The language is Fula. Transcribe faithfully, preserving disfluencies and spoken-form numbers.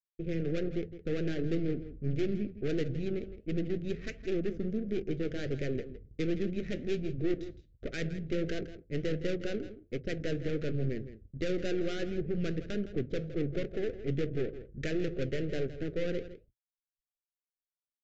hen wonde so wona leñol ndendi walla diine eɓe jogui haqqe resodurde e jogade galle eɓe jogui haqqeji gooti ko adi dewgal e nder dewgal e caggal dewgal mumen dewgal wawi hummande tan ko jabgol gorko e debbo galle ko dendal tagore